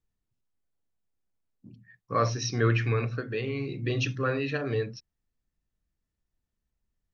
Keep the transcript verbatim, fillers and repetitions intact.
Nossa, esse meu último ano foi bem, bem de planejamento.